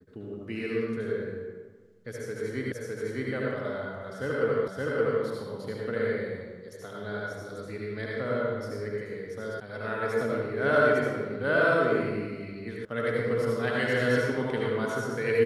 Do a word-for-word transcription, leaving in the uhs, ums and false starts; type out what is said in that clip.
tu build eh, específica, específica para hacer, pero, hacer, pero pues como siempre están las, las build metas, así de que sabes agarrar esta habilidad y esta habilidad y para que tu personaje sea así como que lo más este,